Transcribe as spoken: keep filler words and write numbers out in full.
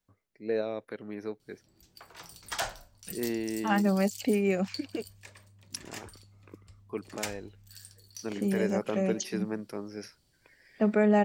le daba permiso, pues. Eh, Ah, no me escribió. ah, culpa de él. No le Sí, interesa tanto el desaprovechó. chisme, entonces. No, pero la